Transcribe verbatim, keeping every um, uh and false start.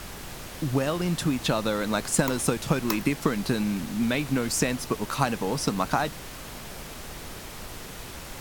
well into each other and like sounded so totally different and made no sense but were kind of awesome. Like I